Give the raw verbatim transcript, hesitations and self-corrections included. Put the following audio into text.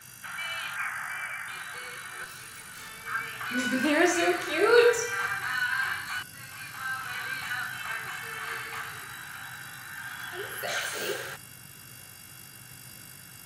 They're so cute! Sexy.